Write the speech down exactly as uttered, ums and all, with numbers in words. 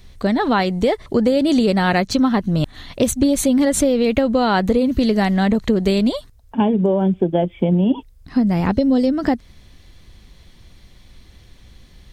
වන වෛද්‍ය උදේනි ලියනාරච්චි මහත්මිය. එස් බී එස් සිංහල සේවයට ඔබ ආදරයෙන් පිළිගන්නවා ડોક્ટર උදේනි. ආයුබෝවන් සුදර්ශනී. හොඳයි අපි මුලින්ම